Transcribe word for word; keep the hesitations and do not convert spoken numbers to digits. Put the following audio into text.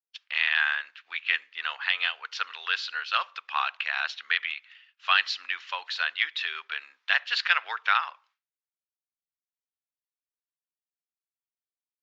and we can, you know, hang out with some of the listeners of the podcast and maybe find some new folks on YouTube. And that just kind of worked out.